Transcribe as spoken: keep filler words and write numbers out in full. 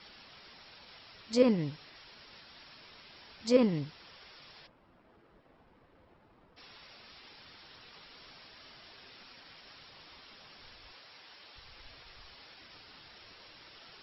gin, gin.